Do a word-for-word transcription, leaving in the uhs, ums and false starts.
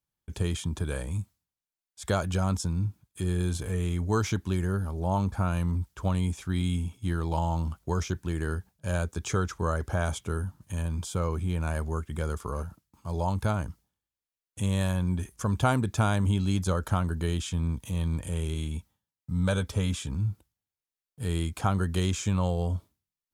meditation today. Scott Johnson is a worship leader, a long-time, twenty-three-year-long worship leader at the church where I pastor, and so he and I have worked together for a, a long time. And from time to time, he leads our congregation in a meditation, a congregational